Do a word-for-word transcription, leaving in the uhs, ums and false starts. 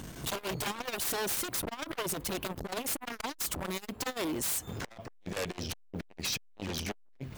Julie Dyer says six robberies have taken place in the last twenty-eight days. Property that is exchanged as jewelry